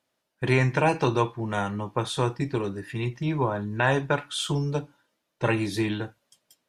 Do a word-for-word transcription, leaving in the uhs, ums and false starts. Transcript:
Rientrato dopo un anno, passò a titolo definitivo al Nybergsund Trysil.